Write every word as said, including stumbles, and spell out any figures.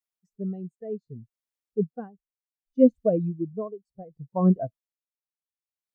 It's the main station. In fact, just where you would not expect to find a